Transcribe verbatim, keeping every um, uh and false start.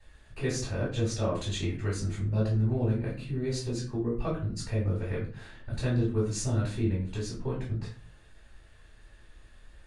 kissed her just after she had risen from bed in the morning, a curious physical repugnance came over him, attended with a sad feeling of disappointment.